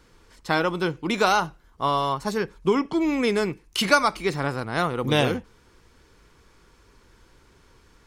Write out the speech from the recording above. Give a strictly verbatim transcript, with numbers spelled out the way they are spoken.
자, 여러분들 우리가 어, 사실 놀궁리는 기가 막히게 잘하잖아요, 여러분들. 네.